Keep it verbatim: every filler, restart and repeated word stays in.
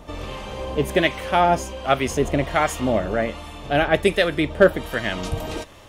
it's gonna cost, obviously it's gonna cost more, right? And I think that would be perfect for him.